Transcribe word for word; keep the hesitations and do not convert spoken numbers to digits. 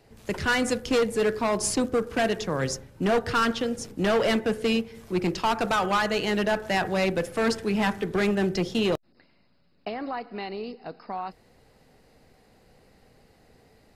The kinds of kids that are called super predators. No conscience, no empathy. We can talk about why they ended up that way, but first we have to bring them to heel. And like many across